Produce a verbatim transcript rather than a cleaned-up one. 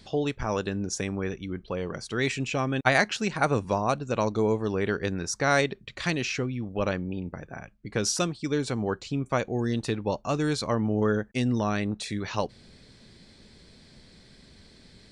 Holy Paladin the same way that you would play a Restoration Shaman. I actually have a V O D that I'll go over later in this guide to kind of show you what I mean by that, because some healers are more teamfight oriented while others are more in line to help.